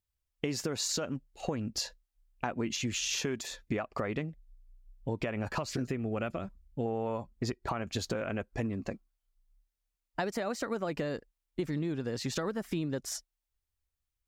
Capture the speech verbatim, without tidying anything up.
is there a certain point at which you should be upgrading or getting a custom theme or whatever? Or is it kind of just a, an opinion thing? I would say I would start with like a, if you're new to this, you start with a theme that's